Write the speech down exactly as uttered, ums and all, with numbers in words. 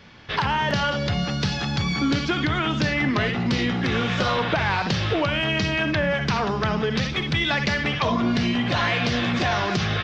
I love little girls, they make me feel so bad. When they're around, they make me feel like I'm the only guy in town.